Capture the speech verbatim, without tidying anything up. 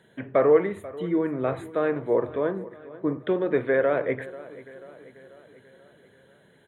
Li parolis tiujn lastajn vortojn kun tono de vera eks-